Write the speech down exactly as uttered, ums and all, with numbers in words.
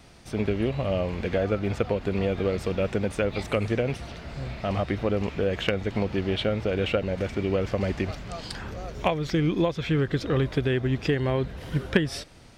This interview, um, the guys have been supporting me as well, so that in itself is confidence. I'm happy for the, the extrinsic motivation, so I just try my best to do well for my team. Obviously, lots of few wickets early today, but you came out, you paced